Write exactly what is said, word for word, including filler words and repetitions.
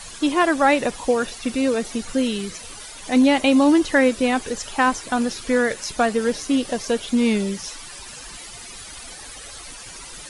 He had a right, of course, to do as he pleased, and yet a momentary damp is cast on the spirits by the receipt of such news.